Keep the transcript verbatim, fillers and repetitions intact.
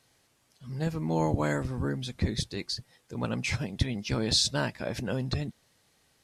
I'm never more aware of a room's acoustics than when I'm trying to enjoy a snack I have no intention of eating.